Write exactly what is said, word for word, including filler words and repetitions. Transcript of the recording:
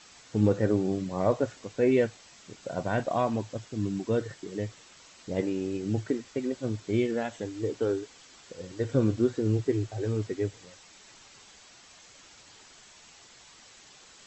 هما كانوا معركة ثقافية في أبعاد أعمق أصلا من مجرد اغتيالات. يعني ممكن نحتاج نفهم التاريخ ده عشان نقدر آه، نفهم الدروس اللي ممكن نتعلمها من تجاربهم يعني.